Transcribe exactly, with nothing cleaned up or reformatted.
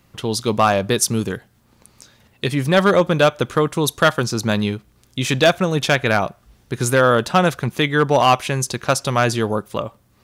Tools go by a bit smoother. If you've never opened up the Pro Tools Preferences menu, you should definitely check it out, because there are a ton of configurable options to customize your workflow.